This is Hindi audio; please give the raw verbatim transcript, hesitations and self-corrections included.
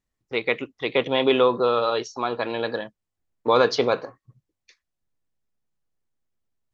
क्रिकेट क्रिकेट में भी लोग अ, इस्तेमाल करने लग रहे हैं। बहुत अच्छी बात है।